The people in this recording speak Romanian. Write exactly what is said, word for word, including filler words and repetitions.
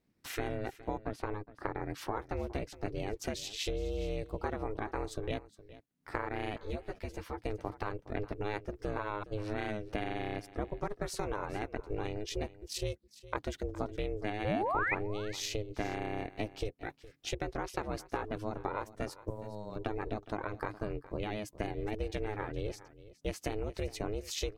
fel, o persoană care are foarte multă experiență și cu care vom trata un subiect care eu cred că este foarte important pentru noi, atât la nivel de preocupări personale pentru noi înșine, și atunci când vorbim de companii și de echipe. Și pentru asta voi sta de vorba astăzi cu doamna doctor Anca Hâncu. Ea este medic generalist, este nutriționist și